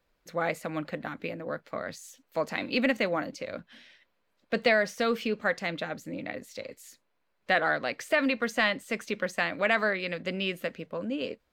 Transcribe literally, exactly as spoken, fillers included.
It's why someone could not be in the workforce full-time, even if they wanted to. But there are so few part-time jobs in the United States that are like seventy percent, sixty percent, whatever, you know, the needs that people need.